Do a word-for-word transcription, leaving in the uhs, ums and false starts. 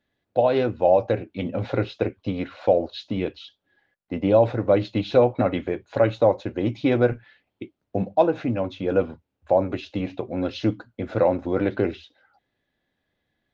baie water en infrastruktuur val steeds. Die D A verwys die saak na die Vrystaatse wetgewer om alle finansiële wanbestuur te ondersoek en verantwoordelikes